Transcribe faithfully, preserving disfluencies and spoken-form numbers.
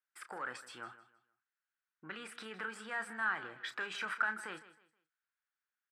скоростью. Близкие друзья знали, что еще в конце